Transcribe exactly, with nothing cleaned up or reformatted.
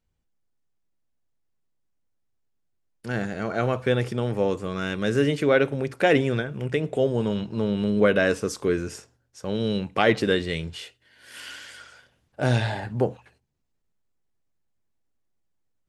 É, é é uma pena que não voltam, né? Mas a gente guarda com muito carinho, né? Não tem como não, não, não guardar essas coisas. São parte da gente. Ah, bom,